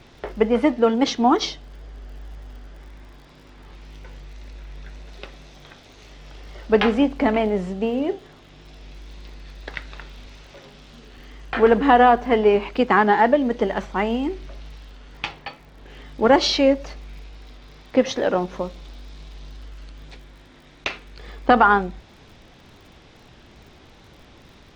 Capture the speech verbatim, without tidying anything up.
بدي زيد له المشمش بدي زيد كمان الزبيب والبهارات اللي حكيت عنها قبل مثل القصعين ورشة كبش القرنفل. طبعا